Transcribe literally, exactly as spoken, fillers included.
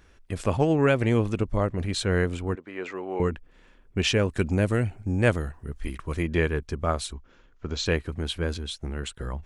If the whole revenue of the department he serves were to be his reward, Michel could never, never repeat what he did at Tibasu for the sake of Miss Vezes, the nurse girl.